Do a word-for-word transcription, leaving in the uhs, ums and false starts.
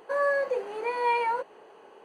어디래요?